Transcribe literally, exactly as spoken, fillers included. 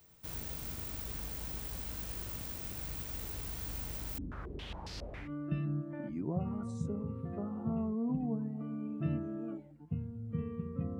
You are so far away.